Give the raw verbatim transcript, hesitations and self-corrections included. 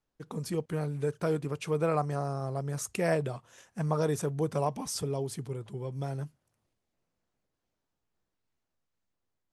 Se consiglio più nel dettaglio ti faccio vedere la mia, la mia scheda e magari se vuoi te la passo e la usi pure tu, va bene?